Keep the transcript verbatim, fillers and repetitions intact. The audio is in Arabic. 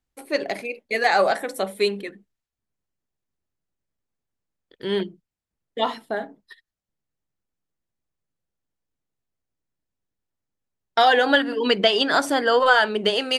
الصف الاخير كده او اخر صفين كده. امم. تحفه. اه، اللي هما اللي بيبقوا متضايقين اصلا، اللي هو متضايقين